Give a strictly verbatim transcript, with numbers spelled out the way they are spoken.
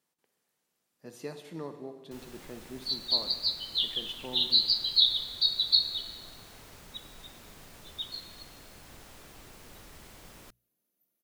As the astronaut walked into the translucent pod, it transformed into